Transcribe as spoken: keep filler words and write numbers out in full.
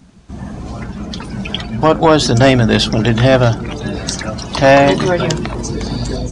What was the name of this one? Did it have a tag?